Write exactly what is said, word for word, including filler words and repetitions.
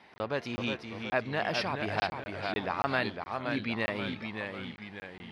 أبناء شعبها للعمل لبناء